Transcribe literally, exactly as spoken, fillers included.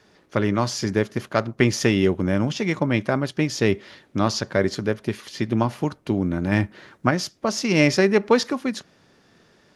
Falei, nossa, vocês devem ter ficado, pensei eu, né? Não cheguei a comentar, mas pensei, nossa, cara, isso deve ter sido uma fortuna, né? Mas paciência. Aí depois que eu fui